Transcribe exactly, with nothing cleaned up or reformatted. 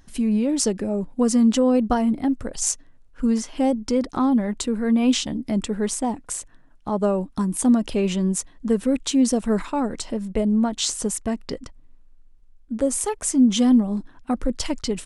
a few years ago was enjoyed by an empress, whose head did honor to her nation and to her sex, although on some occasions the virtues of her heart have been much suspected. The sex in general are protected